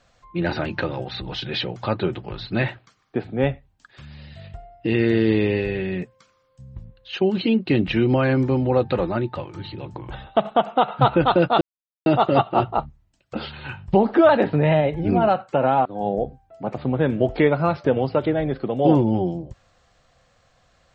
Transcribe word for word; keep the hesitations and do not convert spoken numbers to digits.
皆さんいかがお過ごしでしょうかというところですね。ですね。えー、商品券じゅうまんえんぶんもらったら何買う？比嘉君。僕はですね、今だったら、うん、あのまたすみません、模型の話で申し訳ないんですけども、うんうん、